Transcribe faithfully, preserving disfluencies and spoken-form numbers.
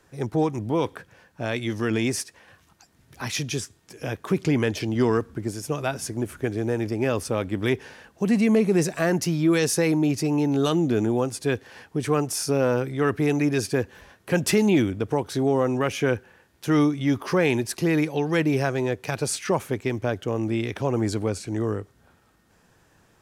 Important book uh, you've released. I should just uh, quickly mention Europe, because it's not that significant in anything else, arguably. What did you make of this anti-U S A meeting in London, who wants to, which wants uh, European leaders to continue the proxy war on Russia through Ukraine? It's clearly already having a catastrophic impact on the economies of Western Europe.